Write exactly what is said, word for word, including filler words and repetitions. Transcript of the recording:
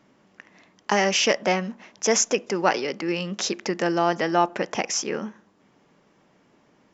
I assured them, just stick to what you're doing keep to the law the law protects you